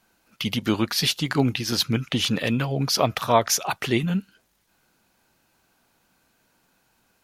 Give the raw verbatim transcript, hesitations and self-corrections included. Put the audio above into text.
die die Berücksichtigung dieses mündlichen Änderungsantrags ablehnen?